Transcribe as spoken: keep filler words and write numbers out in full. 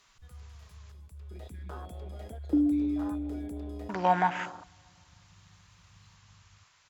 Обломов.